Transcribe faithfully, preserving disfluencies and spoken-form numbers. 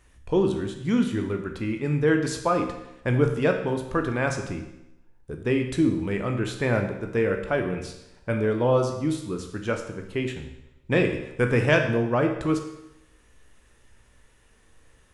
Posers use your liberty in their despite, and with the utmost pertinacity, that they too may understand that they are tyrants, and their laws useless for justification, nay, that they had no right to us.